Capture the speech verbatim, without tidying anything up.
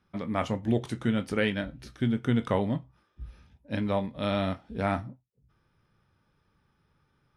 naar zo'n blok te kunnen trainen, te kunnen, kunnen komen. En dan, uh, ja...